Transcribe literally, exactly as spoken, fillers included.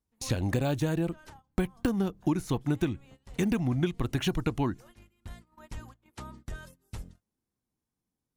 ശങ്കരാചാര്യർ പെട്ടെന്ന് ഒരു സ്വപ്നത്തിൽ എന്റെ മുന്നിൽ പ്രത്യക്ഷപ്പെട്ടപ്പോൾ